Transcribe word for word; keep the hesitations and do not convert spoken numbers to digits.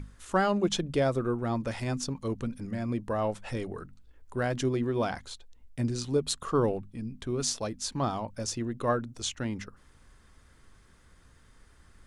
frown which had gathered around the handsome, open, and manly brow of Hayward gradually relaxed, and his lips curled into a slight smile as he regarded the stranger.